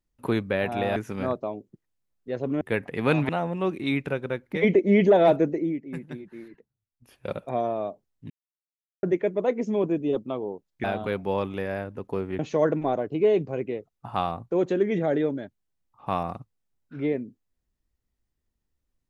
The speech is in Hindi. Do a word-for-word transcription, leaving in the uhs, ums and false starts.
कोई बैट ले हाँ, इसमें। मैं बताऊं, जैसे हमने, कट इवन हाँ, ना हम लोग ईट रख रख के। ईट ईट लगाते थे, ईट ईट ईट ईट। अच्छा। हाँ, तो दिक्कत पता है किसमें होती थी अपना को? क्या कोई हाँ, बॉल ले आया तो कोई भी। शॉट मारा ठीक है एक भर के, हाँ। तो वो चली गई झाड़ियों में हाँ। गेंद,